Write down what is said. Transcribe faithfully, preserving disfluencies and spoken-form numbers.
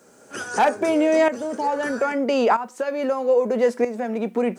Happy new year two thousand twenty. आप सभी लोगों को ओ टू जे स्क्रेची फैमिली की पूरी